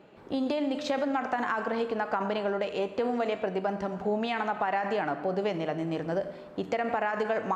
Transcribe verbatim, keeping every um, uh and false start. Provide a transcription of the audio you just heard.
ഇന്ത്യയിൽ നിക്ഷേപം നടത്താൻ ആഗ്രഹിക്കുന്ന കമ്പനികളുടെ ഏറ്റവും വലിയ പ്രതിബന്ധം ഭൂമിയാണെന്ന പരാതിയാണ് പൊതുവെ നിലനിന്നിരുന്നത്. ഇത്തരം പരാതികൾ